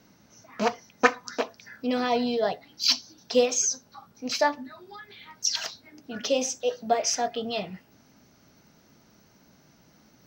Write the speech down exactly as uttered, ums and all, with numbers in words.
You know how you like kiss and stuff? You kiss it butt sucking in.